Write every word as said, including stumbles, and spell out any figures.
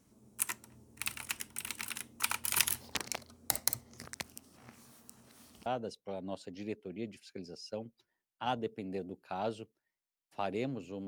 Pela nossa diretoria de fiscalização, a depender do caso, faremos uma